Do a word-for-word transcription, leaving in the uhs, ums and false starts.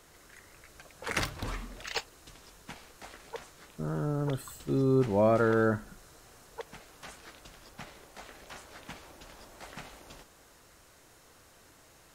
Um, food, water.